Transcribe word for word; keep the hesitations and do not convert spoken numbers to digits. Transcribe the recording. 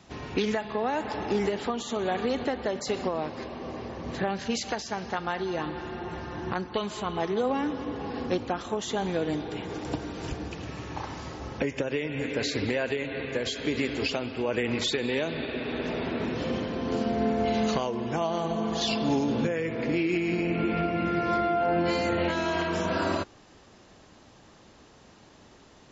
Hildakoak, Ildefonso Larrieta eta etxekoak, Francisca Santa Maria, Anton Zamalloa eta Josean Llorente. Aitaren eta Semearen eta Espiritu Santuaren izenean, Jauna zurekin.